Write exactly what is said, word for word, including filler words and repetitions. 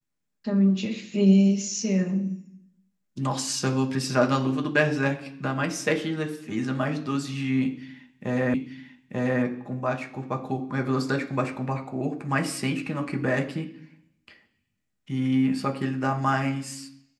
Tá muito difícil. Nossa, eu vou precisar da luva do Berserk. Dá mais sete de defesa, mais doze de é, combate corpo a corpo, é, velocidade de combate corpo a corpo, mais cem de knockback. E só que ele dá mais.